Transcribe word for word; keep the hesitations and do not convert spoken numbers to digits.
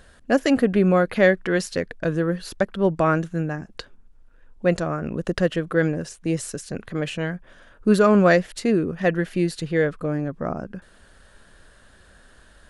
Nothing could be more characteristic of the respectable bond than that, went on, with a touch of grimness, the assistant commissioner, whose own wife, too, had refused to hear of going abroad.